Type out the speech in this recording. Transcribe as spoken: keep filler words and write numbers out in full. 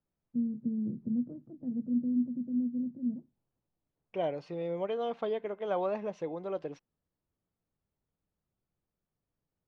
¿Tú, tú, tú me puedes contar de pronto un poquito más de la primera? Claro, si mi memoria no me falla, creo que la boda es la segunda o la tercera.